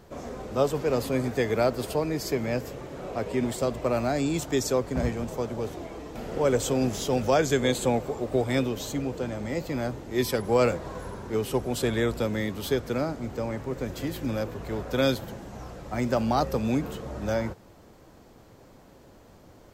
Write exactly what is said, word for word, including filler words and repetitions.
Das operações integradas só nesse semestre aqui no estado do Paraná, em especial aqui na região de Foz do Iguaçu. Olha, são, são vários eventos que estão ocorrendo simultaneamente, né? Esse agora, eu sou conselheiro também do CETRAN, então é importantíssimo, né? Porque o trânsito ainda mata muito, né?